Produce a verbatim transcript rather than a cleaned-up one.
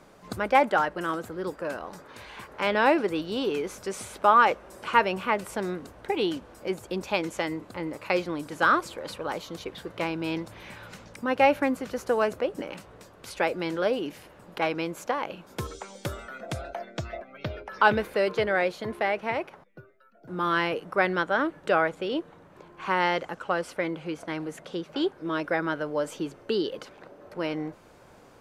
My dad died when I was a little girl, and over the years, despite having had some pretty intense and, and occasionally disastrous relationships with gay men, my gay friends have just always been there. Straight men leave, gay men stay. I'm a third generation fag hag. My grandmother, Dorothy, had a close friend whose name was Keithy. My grandmother was his beard. When